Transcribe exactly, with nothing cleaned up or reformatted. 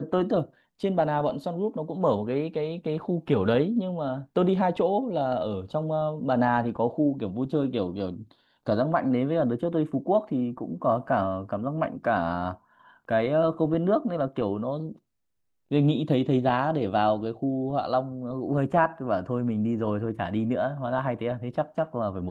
tôi tưởng trên Bà Nà bọn Sun Group nó cũng mở một cái cái cái khu kiểu đấy, nhưng mà tôi đi hai chỗ là ở trong ờ, Bà Nà thì có khu kiểu vui chơi kiểu kiểu cảm giác mạnh đấy, với cả đợt trước tôi đi Phú Quốc thì cũng có cả cảm giác mạnh cả cái ờ, công viên nước, nên là kiểu nó tôi nghĩ thấy thấy giá để vào cái khu Hạ Long nó cũng hơi chát, và thôi mình đi rồi thôi chả đi nữa, hóa ra hay thế à? Thế chắc chắc là phải